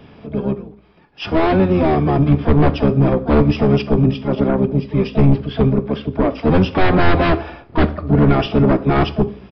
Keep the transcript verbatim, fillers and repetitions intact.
Schválili a mám informace od mého kolegy slovenského ministra zdravotnictví, stejným způsobem bude postupovat slovenská vláda, pak bude následovat nástup